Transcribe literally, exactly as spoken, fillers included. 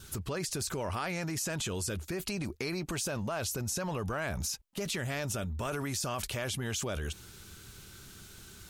the place to score high-end essentials at fifty to eighty percent less than similar brands. Get your hands on buttery soft cashmere sweaters